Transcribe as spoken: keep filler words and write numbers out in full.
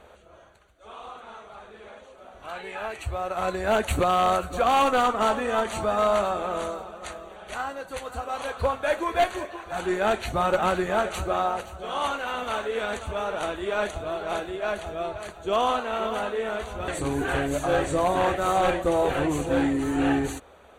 علی اکبر علی اکبر جانم علی اکبر یعنی تو متبرک کن بگو بگو علی اکبر علی اکبر جانم علی اکبر علی اکبر علی اکبر جانم علی اکبر صوت اذانت داوودی